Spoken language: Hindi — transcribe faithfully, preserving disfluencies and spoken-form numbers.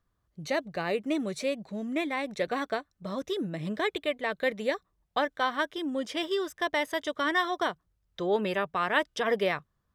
जब गाइड ने मुझे एक घूमने लायक जगह का बहुत ही महंगा टिकट लाकर दिया और कहा कि मुझे ही उसका पैसा चुकाना होगा तो मेरा पारा चढ़ गया।